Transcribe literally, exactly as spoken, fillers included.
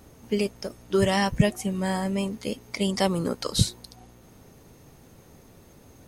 El completo dura aproximadamente treinta minutos.